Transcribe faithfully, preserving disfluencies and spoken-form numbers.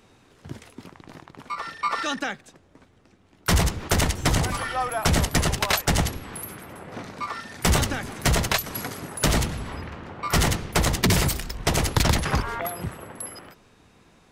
Contact! Friendly loadout on the way. Contact!